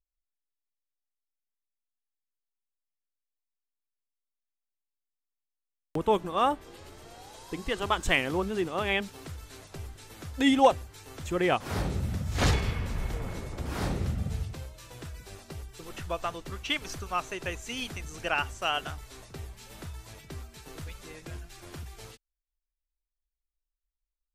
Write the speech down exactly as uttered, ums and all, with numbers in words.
Bố tôi nữa. Tính tiền cho bạn trẻ này luôn chứ gì nữa anh em. Đi luôn. Chưa đi à? Eu vou te botar no outro time se tu não aceita esse item, desgraçada.